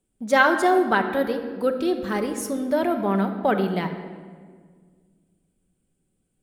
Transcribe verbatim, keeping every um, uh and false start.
ଯାଉ ଯାଉ ବାଟରେ ଗୋଟିଏ ଭାରି ସୁନ୍ଦର ବଣ ପଡ଼ିଲା ।